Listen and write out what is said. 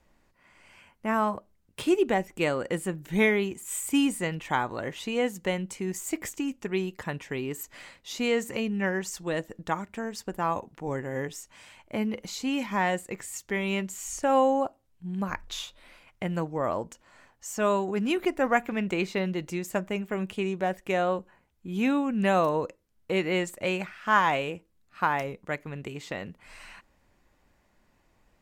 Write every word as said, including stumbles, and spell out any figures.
Now, Katie Beth Gill is a very seasoned traveler. She has been to sixty-three countries. She is a nurse with Doctors Without Borders, and she has experienced so much in the world. So when you get the recommendation to do something from Katie Beth Gill, you know it is a high, high recommendation.